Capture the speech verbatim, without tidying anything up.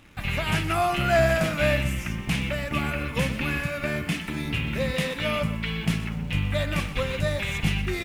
No le ves, pero algo mueve en tu interior que no puedes